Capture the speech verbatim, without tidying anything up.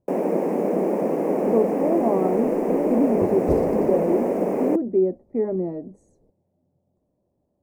Before long, in the next few days, he would be at the pyramids.